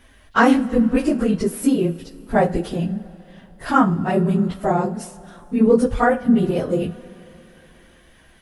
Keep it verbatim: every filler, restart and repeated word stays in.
"I have been wickedly deceived," cried the king. "Come, my winged frogs, we will depart immediately."